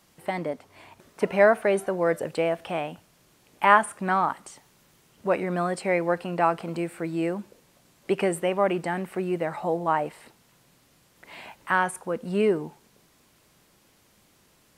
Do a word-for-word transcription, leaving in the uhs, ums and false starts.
defend it. To paraphrase the words of J F K, ask not what your military working dog can do for you, because they've already done for you their whole life. Ask what you